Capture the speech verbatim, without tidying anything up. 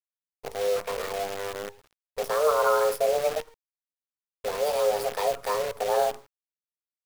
kayak orang-orang misalnya orang-orang sini gitu banyak yang gak suka ikan, padahal